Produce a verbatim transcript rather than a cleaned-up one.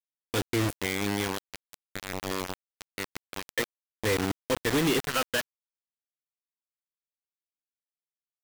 qualche impegno, quindi